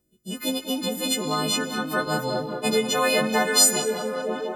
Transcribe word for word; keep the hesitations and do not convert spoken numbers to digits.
You can visualize it.